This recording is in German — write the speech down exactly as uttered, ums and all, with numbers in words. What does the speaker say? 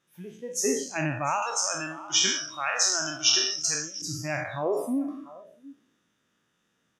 verpflichtet sich, eine Ware zu einem bestimmten Preis und einem bestimmten Termin zu verkaufen